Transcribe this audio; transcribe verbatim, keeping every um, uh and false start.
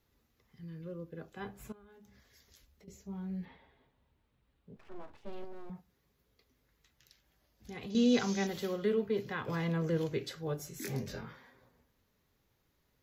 and a little bit up that side. This one will come up here more. Now here I'm going to do a little bit that way and a little bit towards the centre.